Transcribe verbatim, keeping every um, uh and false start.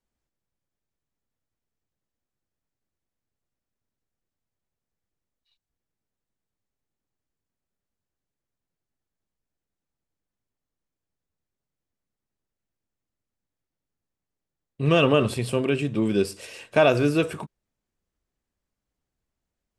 Mano, mano, sem sombra de dúvidas. Cara, às vezes eu fico